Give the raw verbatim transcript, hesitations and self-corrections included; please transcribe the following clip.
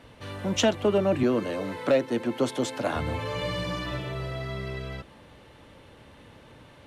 Un certo Don Orione, un prete piuttosto strano.